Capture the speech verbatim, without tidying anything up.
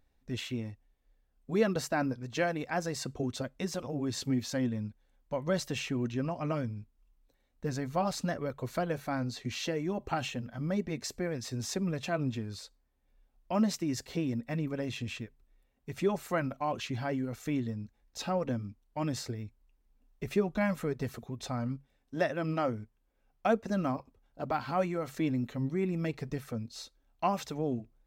this year. We understand that the journey as a supporter isn't always smooth sailing, but rest assured you're not alone. There's a vast network of fellow fans who share your passion and may be experiencing similar challenges. Honesty is key in any relationship. If your friend asks you how you are feeling, tell them honestly. If you're going through a difficult time, let them know. Opening up about how you are feeling can really make a difference. After all,